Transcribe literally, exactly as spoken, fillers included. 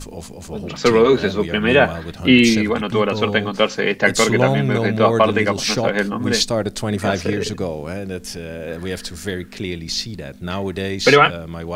of, of a Russell Rodux es su primera y bueno, tuvo la suerte de encontrarse este actor que también ve de todas partes, capaz no sabes el nombre. We started twenty-five years ago, and that uh, we have to very clearly see that nowadays. Uh, my